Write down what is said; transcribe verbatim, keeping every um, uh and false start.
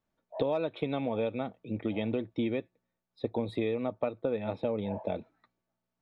Toda la China moderna, incluyendo el Tíbet, se considera una parte de Asia Oriental.